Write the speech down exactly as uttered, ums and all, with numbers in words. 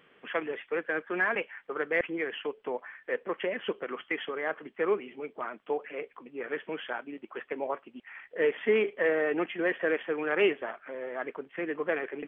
responsabile della sicurezza nazionale dovrebbe finire sotto eh, processo per lo stesso reato di terrorismo, in quanto è, come dire, responsabile di queste morti. Eh, se eh, non ci dovesse essere una resa eh, alle condizioni del governo